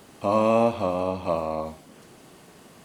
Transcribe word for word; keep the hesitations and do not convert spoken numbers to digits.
はあはあはあ